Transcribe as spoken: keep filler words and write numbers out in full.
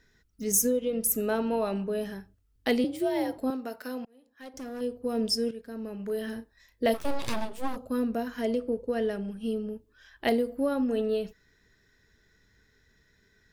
vizuri msimamo wa mbweha. Alijua ya kwamba kamwe hatawahi kuwa mzuri kama mbweha, lakini alijua kwamba halikukuwa la muhimu. Alikuwa mwenye